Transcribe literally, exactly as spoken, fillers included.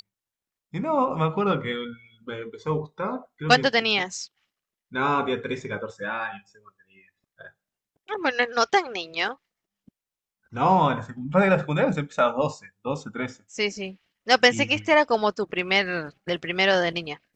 Y no, me acuerdo que me empezó a gustar, creo ¿Cuánto que... tenías? No, tenía trece catorce años, no sé cuánto tenía. Ah, bueno, no tan niño. No, en la secundaria, la secundaria se empieza a los doce, doce, trece. Sí, sí. No, pensé que Y este era como tu primer, del primero de niña.